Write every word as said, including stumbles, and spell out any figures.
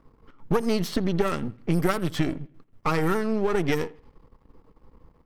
What needs to be done? Ingratitude. I earn what I get.